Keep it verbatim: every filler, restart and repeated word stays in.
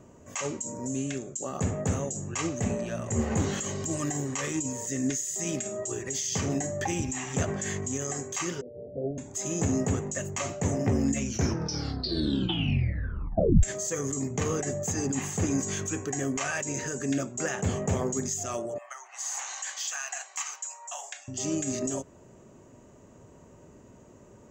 Oatmeal, wild Louis, yo. Born and raised in the city where they shooting P D, yo. Young killer, fourteen with that fuck on they hips. Serving butter to them fiends, flipping and riding, hugging the block. Already saw a murder scene. Shout out to them O Gs, no.